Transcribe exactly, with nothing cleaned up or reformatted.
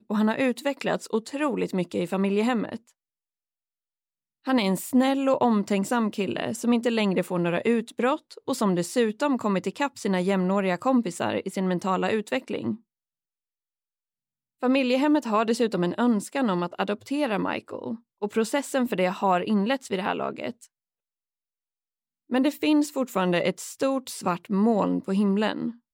och han har utvecklats otroligt mycket i familjehemmet. Han är en snäll och omtänksam kille som inte längre får några utbrott och som dessutom kommit ikapp sina jämnåriga kompisar i sin mentala utveckling. Familjehemmet har dessutom en önskan om att adoptera Michael och processen för det har inletts vid det här laget. Men det finns fortfarande ett stort svart moln på himlen